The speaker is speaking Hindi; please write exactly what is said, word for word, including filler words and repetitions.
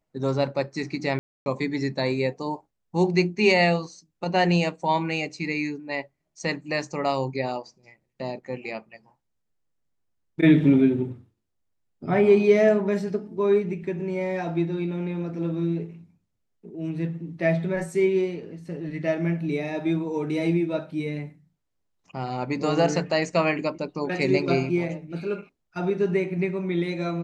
दो हज़ार पच्चीस की चैंपियंस ट्रॉफी भी जिताई है, तो भूख दिखती है उस, पता नहीं अब फॉर्म नहीं अच्छी रही उसने, सेल्फलेस थोड़ा हो गया, उसने रिटायर कर लिया अपने को। बिल्कुल बिल्कुल। हाँ यही है, वैसे तो कोई दिक्कत नहीं है, अभी तो इन्होंने मतलब उनसे टेस्ट मैच से रिटायरमेंट लिया है, अभी वो ओडीआई भी बाकी है हाँ, अभी और दो हज़ार सत्ताईस का वर्ल्ड कप तक तो मैच भी खेलेंगे ही बाकी है, वो। मतलब अभी तो देखने को मिलेगा